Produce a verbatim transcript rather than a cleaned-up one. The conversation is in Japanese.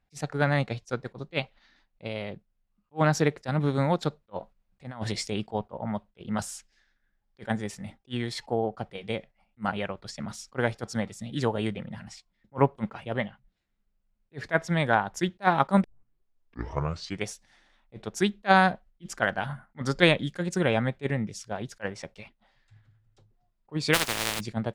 施策が何か必要ということで、えー、ボーナスレクチャーの部分をちょっと手直ししていこうと思っています。という感じですね。っていう思考過程で、まあ、やろうとしてます。これが一つ目ですね。以上がユーデミの話。もうろっぷんか。やべえな。で、二つ目が Twitter アカウントの話です。えっと、Twitter いつからだもうずっといっかげつぐらいやめてるんですが、いつからでしたっけこういう調べたら時間経って